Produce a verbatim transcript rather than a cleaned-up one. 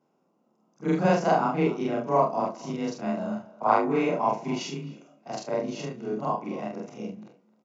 Repairs that are made in a broad or tedious manner, by way of fishing expedition will not be entertained.